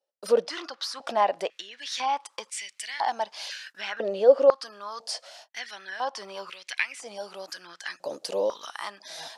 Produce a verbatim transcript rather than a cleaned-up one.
voortdurend op zoek naar de eeuwigheid, et cetera. Maar we hebben een heel grote nood hè, vanuit, een heel grote angst, een heel grote nood aan controle. En